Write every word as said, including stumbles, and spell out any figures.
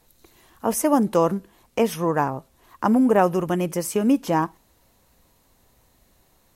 El seu entorn és rural, amb un grau d'urbanització mitjà